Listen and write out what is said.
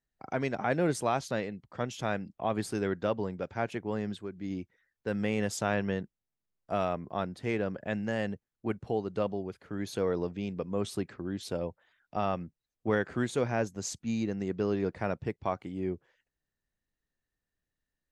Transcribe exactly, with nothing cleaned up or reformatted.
I mean, I noticed last night in crunch time, obviously they were doubling, but Patrick Williams would be the main assignment um, on Tatum, and then would pull the double with Caruso or LaVine, but mostly Caruso, um, where Caruso has the speed and the ability to kind of pickpocket you.